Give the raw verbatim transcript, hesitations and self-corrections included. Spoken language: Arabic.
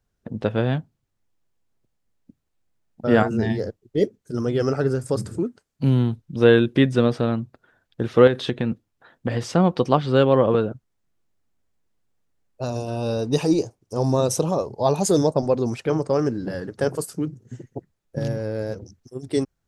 انت فاهم آه يعني. زي البيت لما يجي يعملوا حاجه زي فاست فود. امم زي البيتزا مثلا، الفرايد تشيكن، بحسها ما بتطلعش زي بره ابدا. آه دي حقيقه، هم صراحه وعلى حسب المطعم برضه. المشكله المطاعم اللي بتعمل فاست فود مم. آه ممكن